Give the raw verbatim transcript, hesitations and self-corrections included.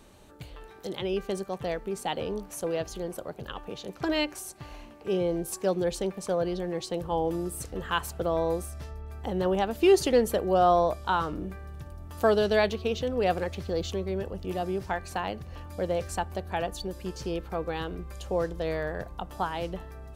in any physical therapy setting. So we have students that work in outpatient clinics, in skilled nursing facilities or nursing homes, in hospitals. And then we have a few students that will um, further their education. We have an articulation agreement with U W Parkside where they accept the credits from the P T A program toward their applied